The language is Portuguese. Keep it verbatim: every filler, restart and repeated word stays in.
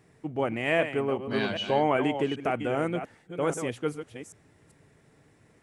o boné, pelo, pelo tom ali que ele tá dando. Então, assim, as coisas...